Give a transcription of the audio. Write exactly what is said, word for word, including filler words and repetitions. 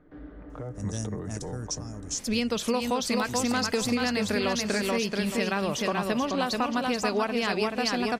Vientos flojos y máximas que oscilan entre los trece y quince grados. Conocemos las farmacias de guardia abiertas en la